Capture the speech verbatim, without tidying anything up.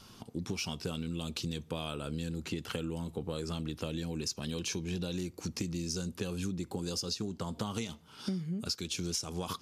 ou pour chanter en une langue qui n'est pas la mienne ou qui est très loin, comme par exemple l'italien ou l'espagnol, je suis obligé d'aller écouter des interviews, des conversations où tu n'entends rien. Mm-hmm. Parce que tu veux savoir